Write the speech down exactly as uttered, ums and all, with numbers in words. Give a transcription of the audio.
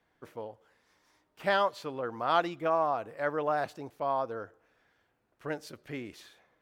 Wonderful Counselor, Mighty God, Everlasting Father, Prince of Peace.